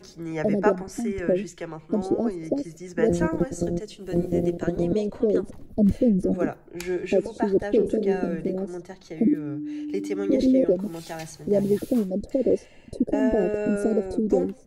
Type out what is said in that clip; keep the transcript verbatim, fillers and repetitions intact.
qui n'y avaient pas pensé euh, jusqu'à maintenant et qui se disent bah tiens ouais, ce serait peut-être une bonne idée d'épargner, mais combien? Donc voilà, je, je vous partage en tout cas euh, les commentaires qu'il y a eu, euh, les témoignages qu'il y a eu en commentaire la semaine dernière. Euh, bon,